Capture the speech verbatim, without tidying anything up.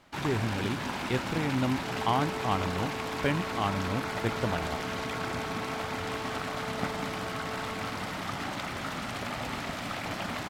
ദേഹങ്ങളിൽ എത്രയെണ്ണം ആൺ ആണെന്നോ പെൺ ആണെന്നോ വ്യക്തമല്ല.